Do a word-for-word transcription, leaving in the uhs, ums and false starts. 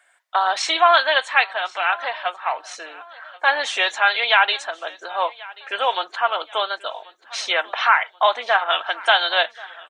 呃，西方的这个菜可能本来可以很好吃，但是学餐因为压低成本之后，比如说我们他们有做那种咸派，哦，听起来很很赞的，对。